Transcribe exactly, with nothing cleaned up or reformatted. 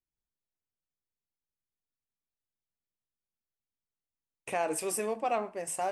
Cara, se você for parar pra pensar,